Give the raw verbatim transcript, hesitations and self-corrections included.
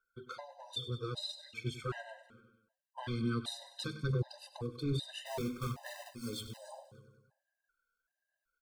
The cause with us is for you know, technical difficulties as well.